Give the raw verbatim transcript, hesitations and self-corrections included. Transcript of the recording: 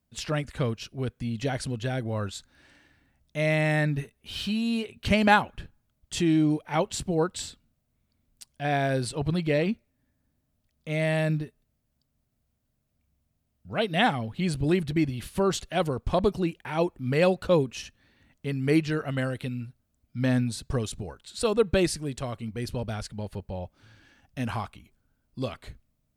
strength coach with the Jacksonville Jaguars. And he came out to Outsports as openly gay. And right now, he's believed to be the first ever publicly out male coach in major American men's pro sports. So they're basically talking baseball, basketball, football, and hockey. Look,